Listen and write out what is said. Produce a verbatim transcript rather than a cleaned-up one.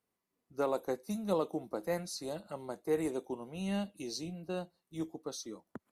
De la que tinga la competència en matèria d'economia, hisenda i ocupació.